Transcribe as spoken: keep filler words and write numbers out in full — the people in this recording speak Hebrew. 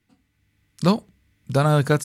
לא, דנה ארקץ